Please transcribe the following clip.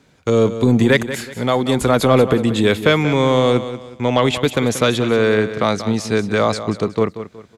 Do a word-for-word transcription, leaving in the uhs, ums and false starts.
în direct, în audiență națională pe Digi F M. Mă mai uit și peste mesajele transmise de ascultători